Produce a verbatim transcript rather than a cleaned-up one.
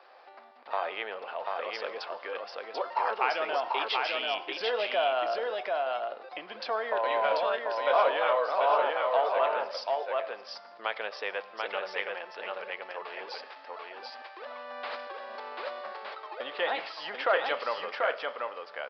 Ah, you gave me a little health, uh, though, so I guess we're good. So I guess what we're are those I don't things? know. H G, I don't know. Is there like a is there like a inventory or oh, inventory? Or oh, yeah. Oh, yeah. All weapons. All weapons. I'm not gonna say that. I'm not gonna say that another Mega Man totally is. Totally is. And you can't. Nice. You, you tried jumping over. You tried jumping over those guys.